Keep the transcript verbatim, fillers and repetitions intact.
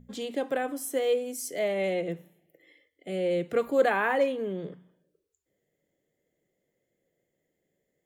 dica para vocês é, é, procurarem